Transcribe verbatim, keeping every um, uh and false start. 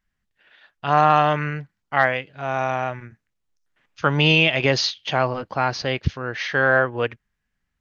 Um, all right. Um, for me, I guess childhood classic for sure would